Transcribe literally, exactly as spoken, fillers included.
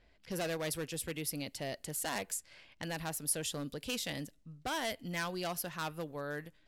because otherwise we're just reducing it to, to sex, and that has some social implications. But now we also have the word